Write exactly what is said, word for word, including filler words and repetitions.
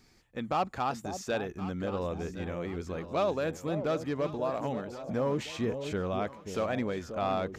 And Bob Costas and Bob, said it in the middle Costas of it. You know, he was like, well, Lance Lynn does give up a lot of homers. No shit, Sherlock. So anyways, uh,